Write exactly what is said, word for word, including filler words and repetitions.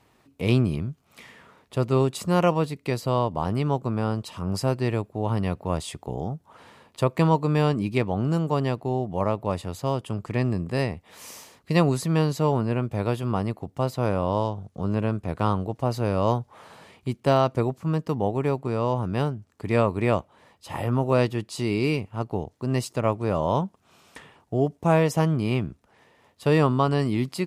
A님, 저도 친할아버지께서 많이 먹으면 장사되려고 하냐고 하시고 적게 먹으면 이게 먹는 거냐고 뭐라고 하셔서 좀 그랬는데 그냥 웃으면서 오늘은 배가 좀 많이 고파서요. 오늘은 배가 안 고파서요. 이따 배고프면 또 먹으려고요 하면 그려 그려 잘 먹어야 좋지 하고 끝내시더라고요. 오팔사님, 저희 엄마는 일찍